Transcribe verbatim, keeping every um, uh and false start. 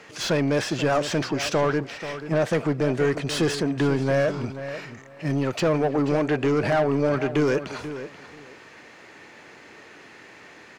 the same message out since we started, and I think we've been very consistent doing that, and, and you know, telling what we wanted to do and how we wanted to do it.